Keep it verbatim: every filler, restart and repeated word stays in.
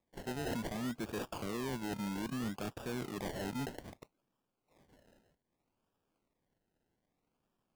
Vögel und einige Aquarier wurden neben dem Dachfell oder eigens